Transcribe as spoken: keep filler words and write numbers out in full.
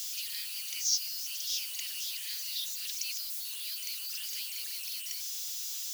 Posteriormente ha sido dirigente regional de su partido, Unión Demócrata Independiente.